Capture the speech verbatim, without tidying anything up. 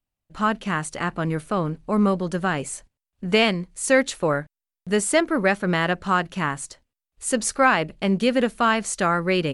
podcast app on your phone or mobile device. Then, search for the Semper Reformata podcast. Subscribe and give it a five-star rating.